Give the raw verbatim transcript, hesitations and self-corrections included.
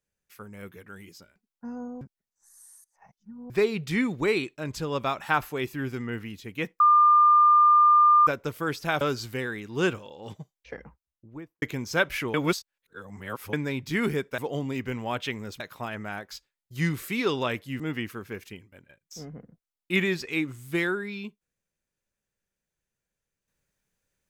for no good reason. Oh, they do wait until about halfway through the movie to get that. The first half does very little. True. With the conceptual, it was when they do hit that. I've only been watching this at climax. You feel like you've movie for fifteen minutes. Mm-hmm. It is a very